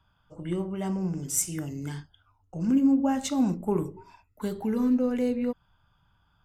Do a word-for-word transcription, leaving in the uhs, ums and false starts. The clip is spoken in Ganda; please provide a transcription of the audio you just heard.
ku byobulamu mu nsi yonna. Omulimu gwakyo omukulu kwe kulondoola ebyo